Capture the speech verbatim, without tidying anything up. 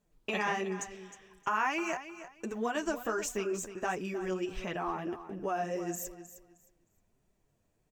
And I, one of the first things that you really hit on was